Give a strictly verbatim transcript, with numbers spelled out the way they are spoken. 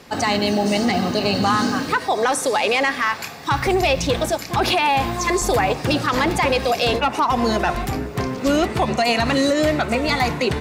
พอใจในโมเมนต์ไหนของตัวเองบ้างคะถ้าผมเราสวยเนี่ยนะคะพอขึ้นเวทีก็จะโอเคฉันสวยมีความมั่นใจในตัวเองเราพอเอามือแบบวืบผมตัวเองแล้วมันลื่นแบบไม่มีอะไรติด